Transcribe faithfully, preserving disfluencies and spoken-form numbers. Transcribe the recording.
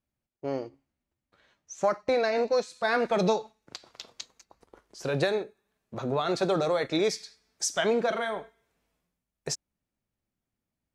हम्म उनचास को स्पैम कर दो। सृजन, भगवान से तो डरो, एटलीस्ट स्पैमिंग कर रहे हो।